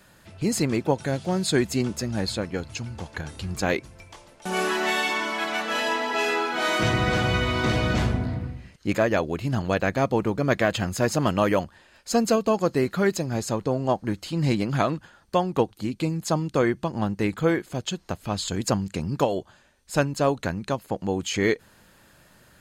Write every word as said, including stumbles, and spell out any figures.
顯示美國嘅關稅戰正係削弱中國嘅經濟。而家由胡天行為大家報道今日嘅詳細新聞內容。新州多個地區正係受到惡劣天氣影響，當局已經針對北岸地區發出突發水浸警告。新州緊急服務處